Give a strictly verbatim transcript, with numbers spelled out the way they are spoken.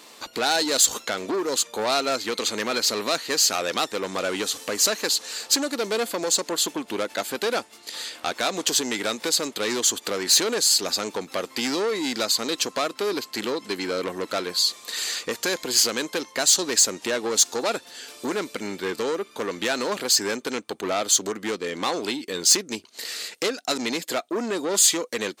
playa, sus canguros, koalas y otros animales salvajes, además de los maravillosos paisajes, sino que también es famosa por su cultura cafetera. Acá muchos inmigrantes han traído sus tradiciones, las han compartido y las han hecho parte del estilo de vida de los locales. Este es precisamente el caso de Santiago Escobar, un emprendedor colombiano residente en el popular suburbio de Manly, en Sydney. Él administra un negocio en el